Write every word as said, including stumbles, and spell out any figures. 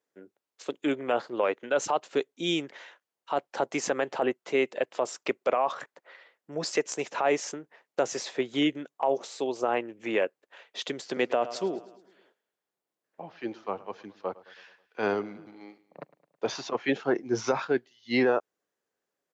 von irgendwelchen Leuten. Das hat für ihn, hat, hat diese Mentalität etwas gebracht. Muss jetzt nicht heißen, dass es für jeden auch so sein wird. Stimmst du mir dazu? Auf jeden Fall, auf jeden Fall. Ähm, das ist auf jeden Fall eine Sache, die jeder